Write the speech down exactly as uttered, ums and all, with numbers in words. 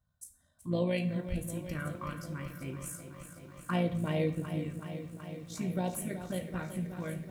lowering her pussy down onto my face. I admire the view. She rubs her clit back and forth,